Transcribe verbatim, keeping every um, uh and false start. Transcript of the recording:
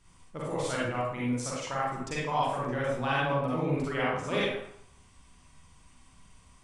Of course, I did not mean that such craft would take off from the Earth and land on the moon three hours later.